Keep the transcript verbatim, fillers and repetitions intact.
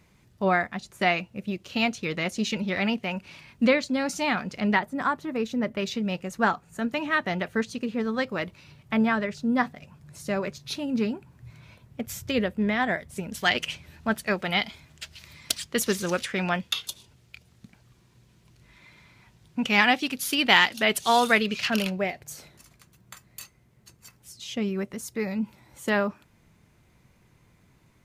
or I should say, if you can't hear this, you shouldn't hear anything, there's no sound. And that's an observation that they should make as well. Something happened. At first you could hear the liquid, and now there's nothing. So it's changing its state of matter, it seems like. Let's open it. This was the whipped cream one. Okay, I don't know if you could see that, but it's already becoming whipped. Let's show you with the spoon. So